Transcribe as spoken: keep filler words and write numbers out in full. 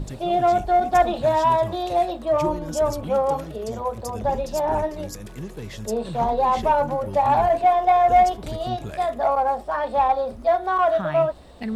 Hero to darshali, jom jom jom, hero to darshali. Ishaya babu ta shala, wai ki ta dora sa shalis, jonor.